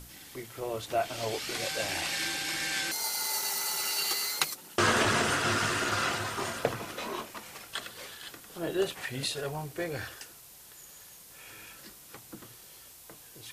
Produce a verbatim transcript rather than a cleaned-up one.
We close that and open it there. Right, this piece I want bigger.